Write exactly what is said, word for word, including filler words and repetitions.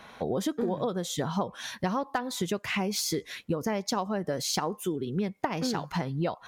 我是国二的时候、嗯、然后当时就开始有在教会的小组里面带小朋友、